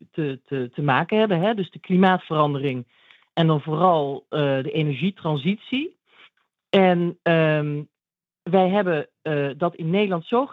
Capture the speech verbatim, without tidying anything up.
te, te, te maken hebben. Hè? Dus de klimaatverandering en dan vooral uh, de energietransitie. En um, wij hebben uh, dat in Nederland zo